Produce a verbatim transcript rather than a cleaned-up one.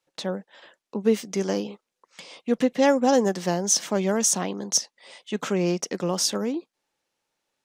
with delay. You prepare well in advance for your assignment. You create a glossary,